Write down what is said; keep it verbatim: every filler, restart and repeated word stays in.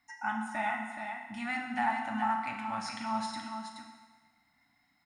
unfair, given that the market was closed to